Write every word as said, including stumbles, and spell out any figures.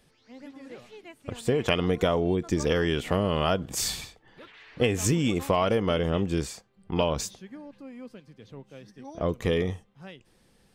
I'm still trying to make out what this area is from. I and Z for all that matter. I'm just I'm lost. Okay.